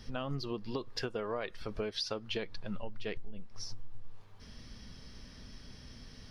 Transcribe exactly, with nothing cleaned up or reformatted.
Nouns would look to the right for both subject and object links.